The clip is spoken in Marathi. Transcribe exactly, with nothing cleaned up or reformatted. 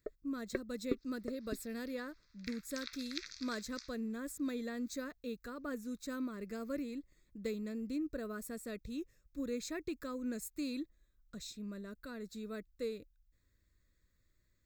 माझ्या बजेटमध्ये बसणाऱ्या दुचाकी माझ्या पन्नास मैलांच्या एका बाजूच्या मार्गावरील दैनंदिन प्रवासासाठी पुरेशा टिकाऊ नसतील अशी मला काळजी वाटते.